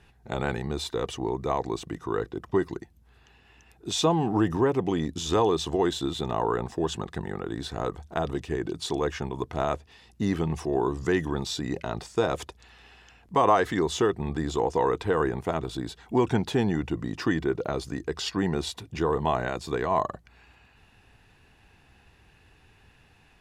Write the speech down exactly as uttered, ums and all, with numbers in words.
and any missteps will doubtless be corrected quickly. Some regrettably zealous voices in our enforcement communities have advocated selection of the path even for vagrancy and theft, but I feel certain these authoritarian fantasies will continue to be treated as the extremist jeremiads they are.